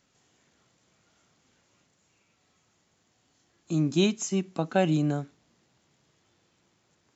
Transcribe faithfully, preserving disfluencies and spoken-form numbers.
индейцы пакарина